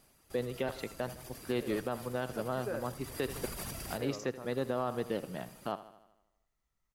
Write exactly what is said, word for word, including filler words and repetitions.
beni gerçekten mutlu ediyor. Ben bunu her zaman her zaman hissettim. Hani hissetmeye de devam ederim yani. Tamam.